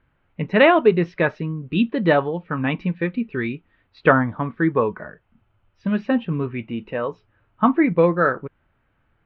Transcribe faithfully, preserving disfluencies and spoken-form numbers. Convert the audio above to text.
and today I'll be discussing Beat the Devil from nineteen fifty-three, starring Humphrey Bogart. Some essential movie details. Humphrey Bogart